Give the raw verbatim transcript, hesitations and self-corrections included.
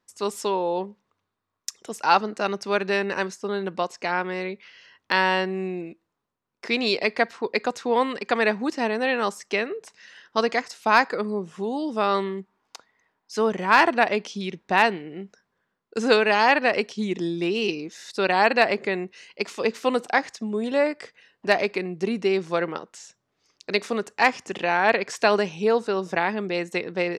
Het was zo... Het was avond aan het worden en we stonden in de badkamer. En ik weet niet, ik, heb, ik had gewoon... Ik kan me dat goed herinneren als kind. Had ik echt vaak een gevoel van... Zo raar dat ik hier ben. Zo raar dat ik hier leef. Zo raar dat ik een... Ik, ik vond het echt moeilijk dat ik een drie D-vorm had. En ik vond het echt raar. Ik stelde heel veel vragen bij, bij,